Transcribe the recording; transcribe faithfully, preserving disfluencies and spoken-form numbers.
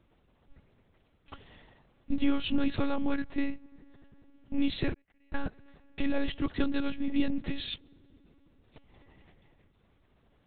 Dios no hizo la muerte, ni será en la destrucción de los vivientes.